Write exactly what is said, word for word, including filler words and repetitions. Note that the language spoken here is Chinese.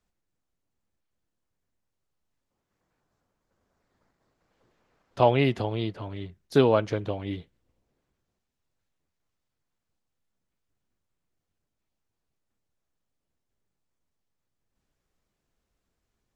同意，同意，同意，这我完全同意。